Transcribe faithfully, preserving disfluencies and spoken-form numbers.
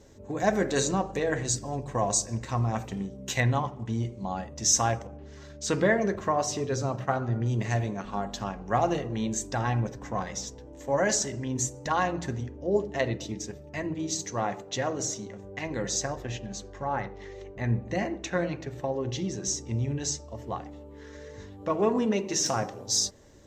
Whoever does not bear his own cross and come after me cannot be my disciple. So bearing the cross here does not primarily mean having a hard time. Rather, it means dying with Christ. For us, it means dying to the old attitudes of envy, strife, jealousy, of anger, selfishness, pride, and then turning to follow Jesus in newness of life. But when we make disciples,